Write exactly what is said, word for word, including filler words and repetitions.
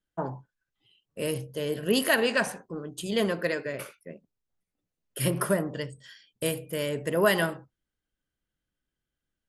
No. Este, rica, rica, como en Chile no creo que, que- que encuentres. Este, pero bueno,